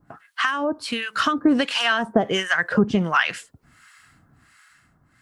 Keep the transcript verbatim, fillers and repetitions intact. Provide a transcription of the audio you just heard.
how to conquer the chaos that is our coaching life.